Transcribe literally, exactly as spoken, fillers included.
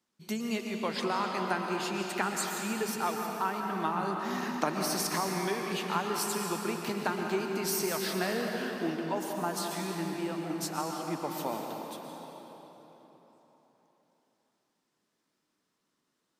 Dinge überschlagen, dann geschieht ganz vieles auf einmal, dann ist es kaum möglich, alles zu überblicken, dann geht es sehr schnell und oftmals fühlen wir uns auch überfordert.